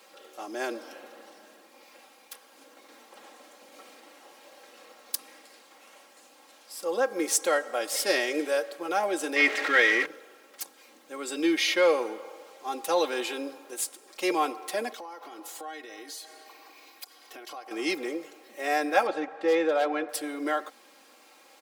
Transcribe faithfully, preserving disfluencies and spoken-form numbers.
Amen. So let me start by saying that when I was in eighth grade, there was a new show on television that came on ten o'clock on Fridays, ten o'clock in the evening, and that was a day that I went to Maricopa